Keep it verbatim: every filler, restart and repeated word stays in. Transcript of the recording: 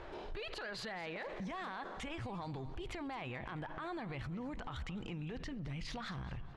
Pieter, zei je? Ja, tegelhandel Pieter Meijer aan de Anerweg Noord achttien in Lutten bij Slagharen.